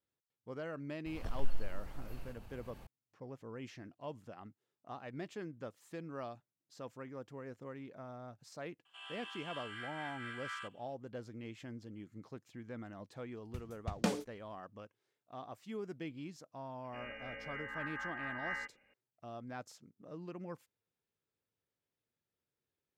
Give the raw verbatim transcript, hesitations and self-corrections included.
Well, there are many out there. There's been a bit of a proliferation of them. Uh, I mentioned the FINRA Self-Regulatory Authority uh, site. They actually have a long list of all the designations, and you can click through them, and I'll tell you a little bit about what they are. But uh, a few of the biggies are uh, Chartered Financial Analyst. Um, that's a little more